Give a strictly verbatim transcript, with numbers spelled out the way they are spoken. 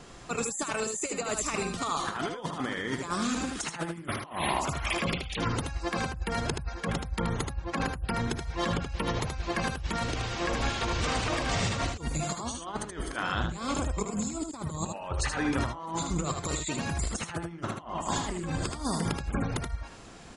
سر و صدا ترین ها همه و همه گرم ترین ها صوفی ها در رومی و سبا ترین ها همراه باشید ترین ها ترین ها